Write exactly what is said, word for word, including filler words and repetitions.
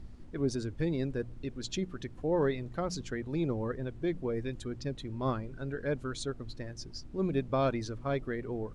It was his opinion that it was cheaper to quarry and concentrate lean ore in a big way than to attempt to mine, under adverse circumstances, limited bodies of high-grade ore.